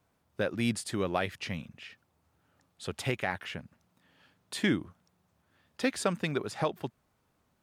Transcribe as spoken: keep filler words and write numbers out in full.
that leads to a life change. So take action. Two, take something that was helpful